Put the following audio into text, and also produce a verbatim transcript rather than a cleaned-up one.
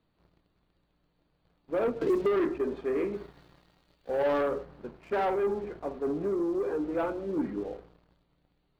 Thus, emergency, or the challenge of the new and the unusual,